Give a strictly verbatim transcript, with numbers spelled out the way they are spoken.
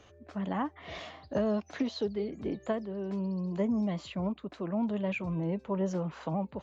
Voilà, heu, plus des des tas de, mmh, d'animations tout au long de la journée pour les enfants, pour